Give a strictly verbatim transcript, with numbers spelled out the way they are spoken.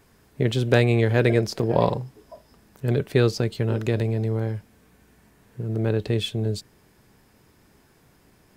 You're just banging your head against the wall, and it feels like you're not getting anywhere. And the meditation is